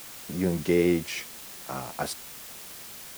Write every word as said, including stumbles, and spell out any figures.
you engage uh, a